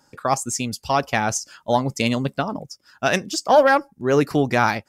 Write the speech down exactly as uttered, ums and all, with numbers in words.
Across the Seams podcast, along with Daniel McDonald. Uh, and just all around, really cool guy.